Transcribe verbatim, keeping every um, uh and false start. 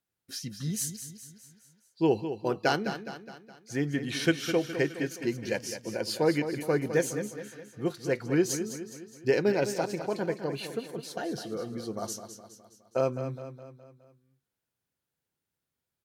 Sie Beast. So, und dann sehen wir die Shitshow Patriots gegen Jets. Und als Folge, infolgedessen wird Zach Wilson, der immerhin als Starting Quarterback, glaube ich, fünf und zwei ist oder irgendwie sowas, ähm,